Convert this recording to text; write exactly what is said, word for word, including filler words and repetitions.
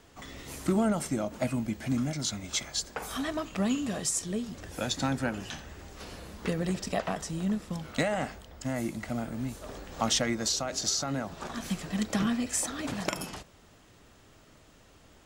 If we weren't off the op, everyone would be pinning medals on your chest. I let my brain go to sleep. First time for everything. Be a relief to get back to uniform. Yeah. Yeah, you can come out with me. I'll show you the sights of Sun Hill. I think I'm going to die of excitement.